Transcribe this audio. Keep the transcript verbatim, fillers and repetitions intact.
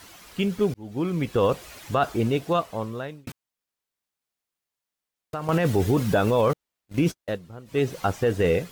কিন্তু গুগল মিটত বা এনেকুৱা অনলাইন মানে বহুত ডাঙৰ ডিসএডভান্টেজ আছে যে